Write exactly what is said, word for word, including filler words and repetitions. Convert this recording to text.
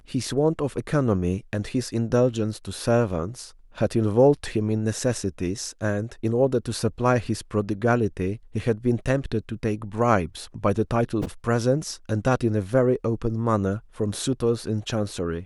His want of economy and his indulgence to servants had involved him in necessities, and, in order to supply his prodigality, he had been tempted to take bribes by the title of presents, and that in a very open manner, from suitors in chancery.